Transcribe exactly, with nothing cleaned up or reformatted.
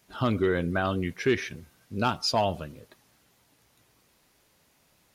hunger and malnutrition, not solving it.